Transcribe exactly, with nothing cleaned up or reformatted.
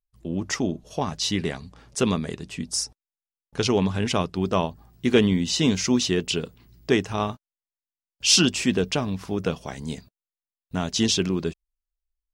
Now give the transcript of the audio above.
无处话凄凉，这么美的句子。可是我们很少读到一个女性书写者对她逝去的丈夫的怀念。那金石录的